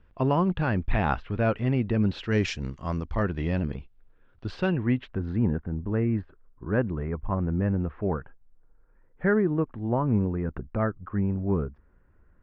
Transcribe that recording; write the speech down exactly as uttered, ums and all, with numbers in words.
A long time passed without any demonstration on the part of the enemy. The sun reached the zenith and blazed redly upon the men in the fort. Harry looked longingly at the dark green woods.